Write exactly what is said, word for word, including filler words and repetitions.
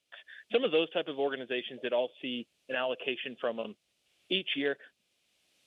some of those type of organizations that all see an allocation from them each year.